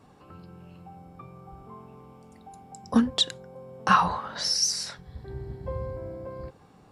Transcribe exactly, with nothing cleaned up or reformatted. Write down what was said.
Und aus.